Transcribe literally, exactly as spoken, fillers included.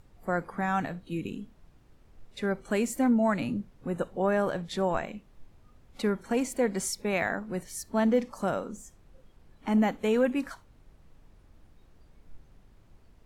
for a crown of beauty, to replace their mourning with the oil of joy, to replace their despair with splendid clothes, and that they would be